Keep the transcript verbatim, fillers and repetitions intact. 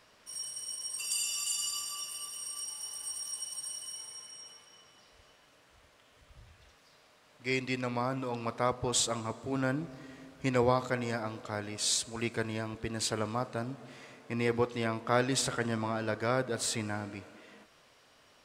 Gayon din naman noong matapos ang hapunan, hinawakan niya ang kalis. Muli kaniyang pinasalamatan, iniabot niya ang kalis sa kanyang mga alagad at sinabi,